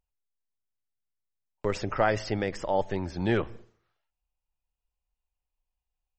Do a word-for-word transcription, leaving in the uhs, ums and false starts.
Of course, in Christ, he makes all things new.